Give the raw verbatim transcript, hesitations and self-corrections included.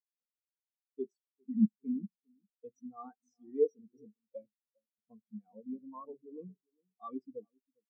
it's pretty faint. It's not serious, and it doesn't affect the functionality of the models really. Obviously, the